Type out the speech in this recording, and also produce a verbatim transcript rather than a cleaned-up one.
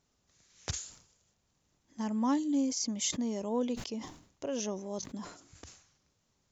нормальные смешные ролики про животных